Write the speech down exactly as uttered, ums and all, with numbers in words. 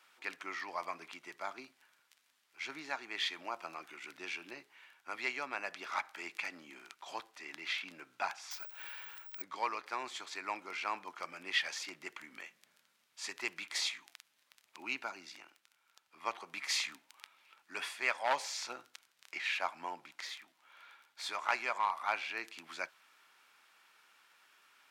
Quelques jours avant de quitter Paris, je vis arriver chez moi, pendant que je déjeunais, un vieil homme en habit râpé, cagneux, crotté, l'échine basse, grelottant sur ses longues jambes comme un échassier déplumé. C'était Bixiou. Oui, Parisien, votre Bixiou, le féroce et charmant Bixiou, ce railleur enragé qui vous a